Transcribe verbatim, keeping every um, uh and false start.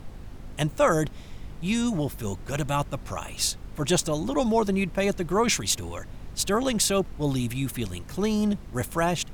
And third, you will feel good about the price. For just a little more than you'd pay at the grocery store, Sterling Soap will leave you feeling clean, refreshed,